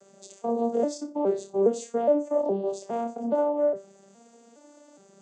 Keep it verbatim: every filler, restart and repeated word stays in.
Follow this voice for a shred for almost half an hour.